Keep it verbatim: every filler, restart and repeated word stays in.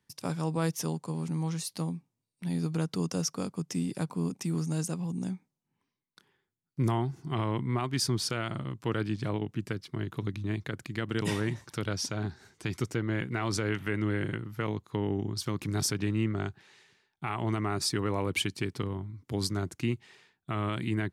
alebo aj celkovo, že môžeš si to hej, zobrať tú otázku, ako ty, ako ty uznáš za vhodné. No, mal by som sa poradiť alebo opýtať mojej kolegyne Katky Gabrielovej, ktorá sa tejto téme naozaj venuje veľkou, s veľkým nasadením a, a ona má asi oveľa lepšie tieto poznatky. Inak